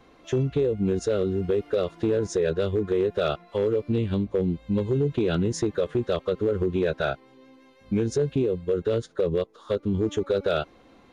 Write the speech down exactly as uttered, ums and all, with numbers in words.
चूंकि अब मिर्जा उल बेग का अख्तियार ज्यादा हो गया था और अपने हम कौम मुगलों के आने से काफी ताकतवर हो गया था। मिर्जा की अब बर्दाश्त का वक्त खत्म हो चुका था।